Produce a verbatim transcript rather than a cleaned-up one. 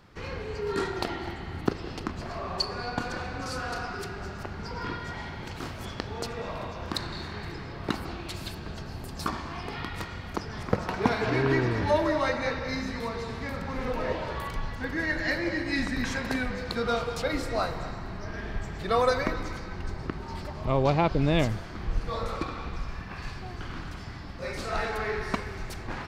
To the baseline. You know what I mean? Oh, what happened there?